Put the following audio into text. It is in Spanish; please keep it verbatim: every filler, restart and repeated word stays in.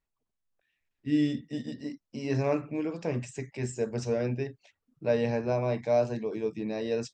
Y, y, y, y es muy loco también que esté, que esté, pues obviamente la vieja es la ama de casa y lo, y lo tiene ahí a las